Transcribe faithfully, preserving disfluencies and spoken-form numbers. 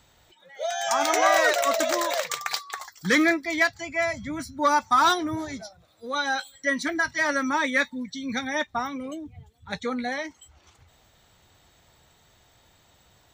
Ano otaku lengang ke yatte ke juice buah pang nu wa tension date ada ma ya kucing khang e pang nu achon le